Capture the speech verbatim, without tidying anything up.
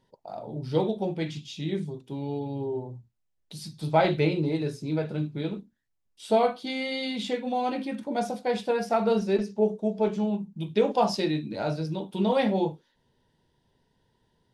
o jogo competitivo, tu, tu, se tu vai bem nele, assim, vai tranquilo. Só que chega uma hora que tu começa a ficar estressado, às vezes, por culpa de um, do teu parceiro. e Às vezes não, tu não errou.